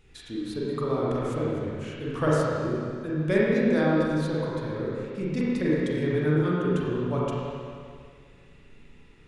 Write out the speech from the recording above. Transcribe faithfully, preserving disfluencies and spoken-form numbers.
said Nikolai Porfirievich, impressively, and bending down to the secretary, he dictated to him in an undertone what